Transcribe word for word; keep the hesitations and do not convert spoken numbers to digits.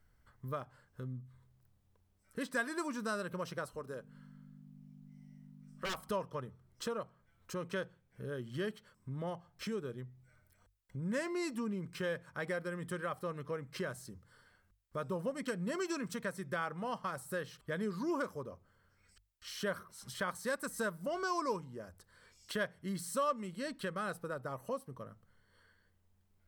و هیچ دلیلی وجود نداره که ما شکست خورده رفتار کنیم. چرا؟ چون که یک، ما کیو داریم؟ نمیدونیم که اگر داریم اینطوری رفتار میکنیم کی هستیم. و دومی که نمیدونیم چه کسی در ما هستش، یعنی روح خدا. شخص شخصیت سوم الوهیت که عیسی میگه که من از پدر درخواست میکنم